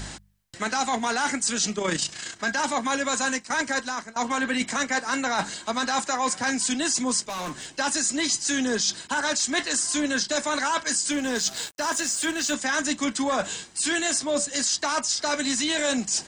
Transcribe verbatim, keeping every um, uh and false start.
Man darf auch mal lachen zwischendurch. Man darf auch mal über seine Krankheit lachen, auch mal über die Krankheit anderer. Aber man darf daraus keinen Zynismus bauen. Das ist nicht zynisch. Harald Schmidt ist zynisch. Stefan Raab ist zynisch. Das ist zynische Fernsehkultur. Zynismus ist staatsstabilisierend.